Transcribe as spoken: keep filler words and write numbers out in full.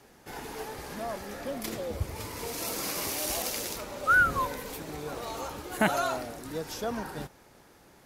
Yetişe mi?